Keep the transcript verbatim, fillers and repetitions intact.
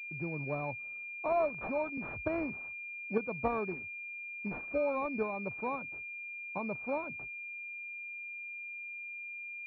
doing well. Oh, Jordan Spieth with a birdie. He's four under on the front. On the front.